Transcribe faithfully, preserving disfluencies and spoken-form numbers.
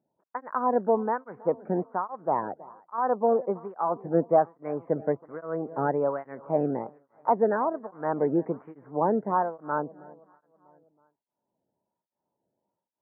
An Audible membership can solve that. Audible is the ultimate destination for thrilling audio entertainment. As an Audible member, you can choose one title a month